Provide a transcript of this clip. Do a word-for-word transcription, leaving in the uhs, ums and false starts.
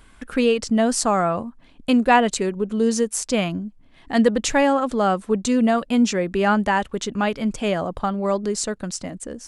create no sorrow, ingratitude would lose its sting, and the betrayal of love would do no injury beyond that which it might entail upon worldly circumstances.